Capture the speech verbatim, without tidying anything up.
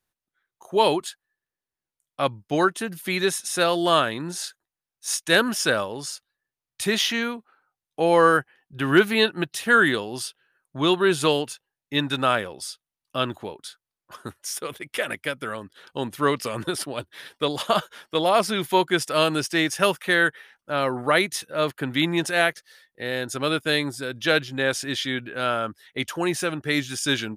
quote, aborted fetus cell lines, stem cells, tissue, or derivative materials will result in denials, unquote. So they kind of cut their own own throats on this one. The law, the lawsuit focused on the state's Healthcare uh, Right of Convenience Act and some other things. Uh, Judge Ness issued um, a twenty-seven page decision